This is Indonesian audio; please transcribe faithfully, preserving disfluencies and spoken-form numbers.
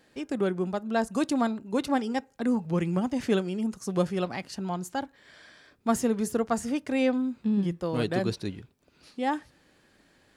Itu dua ribu empat belas. Gue cuman gue cuman inget, aduh boring banget ya film ini untuk sebuah film action monster. Masih lebih seru Pacific Rim hmm. gitu. Oh, itu gue setuju. Ya.